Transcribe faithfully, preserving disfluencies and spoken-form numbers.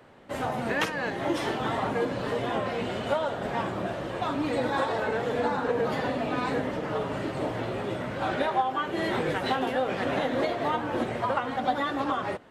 没有，我妈是海上的肉，很嫩，我当时把它弄嘛。